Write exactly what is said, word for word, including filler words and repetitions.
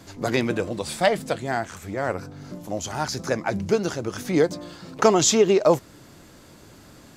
waarin we de honderdvijftigjarige verjaardag van onze Haagse tram uitbundig hebben gevierd, kan een serie over